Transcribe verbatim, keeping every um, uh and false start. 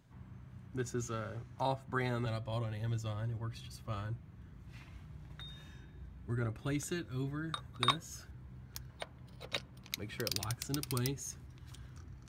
This is a off-brand that I bought on Amazon. It works just fine. We're going to place it over this. Make sure it locks into place.